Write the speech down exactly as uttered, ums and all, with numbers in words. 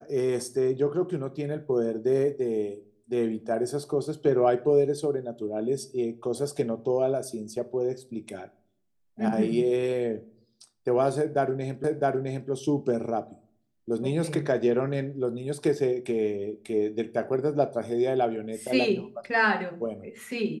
Este, yo creo que uno tiene el poder de, de- de evitar esas cosas, pero hay poderes sobrenaturales, eh, cosas que no toda la ciencia puede explicar. Ahí Ujú. eh, te voy a hacer- dar un ejemplo, dar un ejemplo súper rápido. Los Ok. niños que cayeron en, los niños que se, que, que, ¿te acuerdas la tragedia de la avioneta el año Sí, pasado? claro, Bueno, eh, sí.